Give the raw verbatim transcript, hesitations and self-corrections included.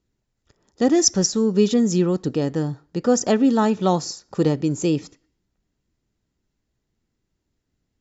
Let us pursue Vision Zero together, because every life lost could have been saved.